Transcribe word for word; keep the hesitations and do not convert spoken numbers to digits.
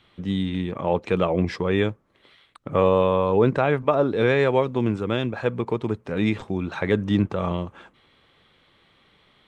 دي اقعد كده اعوم شوية. آه وانت عارف بقى القراية برضو من زمان بحب كتب التاريخ والحاجات دي. انت